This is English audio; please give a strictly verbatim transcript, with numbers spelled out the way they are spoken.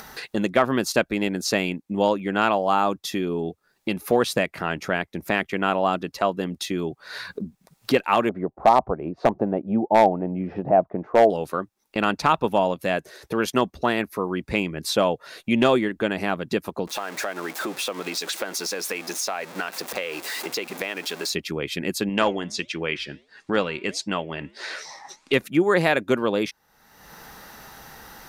And the government stepping in and saying, well, you're not allowed to enforce that contract. In fact, you're not allowed to tell them to get out of your property, something that you own and you should have control over. And on top of all of that, there is no plan for repayment. So you know you're going to have a difficult time trying to recoup some of these expenses as they decide not to pay and take advantage of the situation. It's a no-win situation. Really, it's no-win. If you were had a good relationship,